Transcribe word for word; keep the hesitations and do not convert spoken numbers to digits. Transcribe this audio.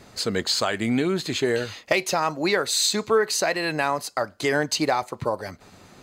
Some exciting news to share. Hey, Tom, we are super excited to announce our Guaranteed Offer program.